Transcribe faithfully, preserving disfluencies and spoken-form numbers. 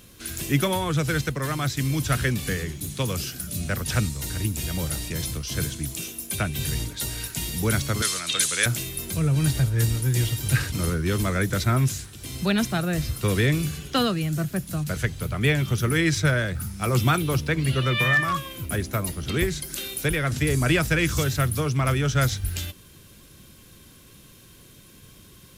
¿Y cómo vamos a hacer este programa sin mucha gente? Todos derrochando cariño y amor hacia estos seres vivos tan increíbles. Buenas tardes, don Antonio Perea. Hola, buenas tardes, nos de Dios a todos. Nos de Dios, Margarita Sanz. Buenas tardes. ¿Todo bien? Todo bien, perfecto. Perfecto. También José Luis, eh, a los mandos técnicos del programa. Ahí está don José Luis. Celia García y María Cereijo, esas dos maravillosas